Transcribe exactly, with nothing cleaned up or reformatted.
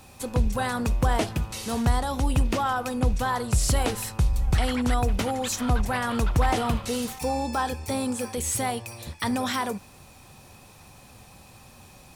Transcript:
Around the way, no matter who you are, ain't nobody safe. Ain't no rules from around the way. Don't be fooled by the things that they say. I know how to